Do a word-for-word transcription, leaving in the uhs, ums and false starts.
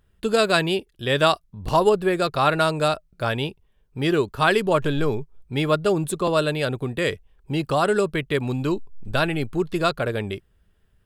గుర్తుగా గానీ లేదా భావోద్వేగ కారణంగా గానీ మీరు ఖాళీ బాటిల్ను మీ వద్ద ఉంచుకోవాలని అనుకుంటే, మీ కారులో పెట్టే ముందు దానిని పూర్తిగా కడగండి.